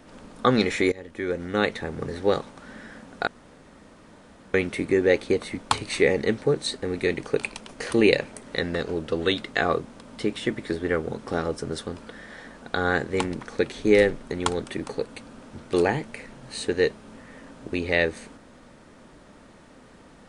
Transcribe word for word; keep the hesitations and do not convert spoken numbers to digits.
I'm going to show you how to do a nighttime one as well. Uh, I'm going to go back here to texture and inputs, and we're going to click clear, and that will delete our texture because we don't want clouds in this one. Uh, then click here, and you want to click black so that we have